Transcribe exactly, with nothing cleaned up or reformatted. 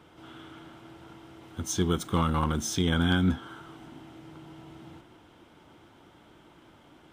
Let's see what's going on in C N N.